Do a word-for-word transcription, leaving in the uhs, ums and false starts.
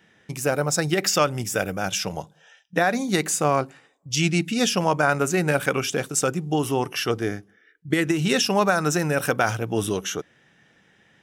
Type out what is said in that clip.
میگذره، مثلا یک سال میگذره بر شما، در این یک سال جی دی پی شما به اندازه نرخ رشد اقتصادی بزرگ شده، بدهی شما به اندازه نرخ بهره بزرگ شده.